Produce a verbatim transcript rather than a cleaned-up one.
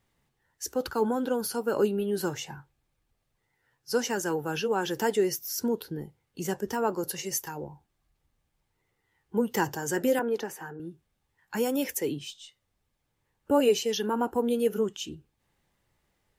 spotkał mądrą sowę o imieniu Zosia. Zosia zauważyła, że Tadzio jest smutny i zapytała go, co się stało. Mój tata zabiera mnie czasami, a ja nie chcę iść. Boję się, że mama po mnie nie wróci.